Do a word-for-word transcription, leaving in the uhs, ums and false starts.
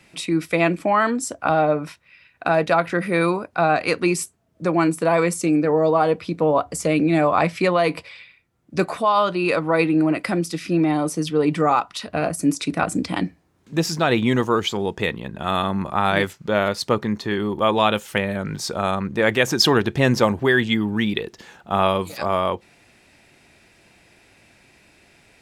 to fan forms of uh, Doctor Who, uh, at least the ones that I was seeing. There were a lot of people saying, you know, I feel like the quality of writing when it comes to females has really dropped uh, since two thousand ten. This is not a universal opinion. Um, I've uh, spoken to a lot of fans. Um, I guess it sort of depends on where you read it. Of yeah. uh,